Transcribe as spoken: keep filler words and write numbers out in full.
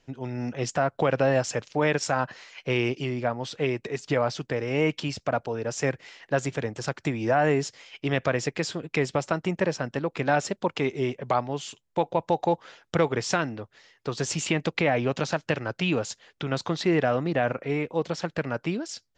un- esta cuerda de hacer fuerza eh, y digamos eh, es- lleva su T R X para poder hacer las diferentes actividades y me parece que es, u- que es bastante interesante lo que él hace porque eh, vamos poco a poco progresando. Entonces sí siento que hay otras alternativas. ¿Tú no has considerado mirar eh, otras alternativas?